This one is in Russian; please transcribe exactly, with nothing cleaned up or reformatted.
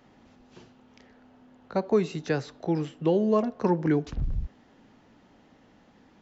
какой сейчас курс доллара к рублю